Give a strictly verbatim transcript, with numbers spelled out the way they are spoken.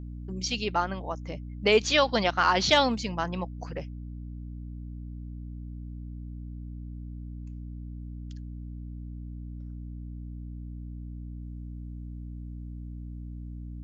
음식이 많은 것 같아. 내 지역은 약간 아시아 음식 많이 먹고 그래.